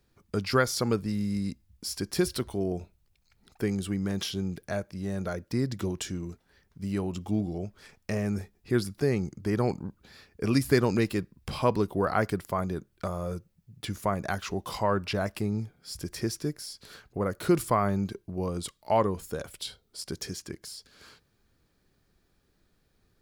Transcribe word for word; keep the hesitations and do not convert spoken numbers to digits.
address some of the statistical things we mentioned at the end, I did go to the old Google, and here's the thing, they don't, at least they don't make it public where I could find it uh, to find actual carjacking statistics. What I could find was auto theft statistics.